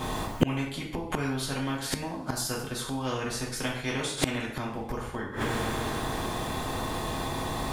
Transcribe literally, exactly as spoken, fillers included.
Un equipo puede usar máximo hasta tres jugadores extranjeros en el campo por fuera.